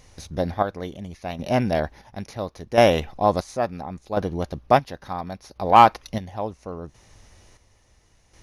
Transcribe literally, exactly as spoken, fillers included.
There's been hardly anything in there until today. All of a sudden, I'm flooded with a bunch of comments, a lot in held for review.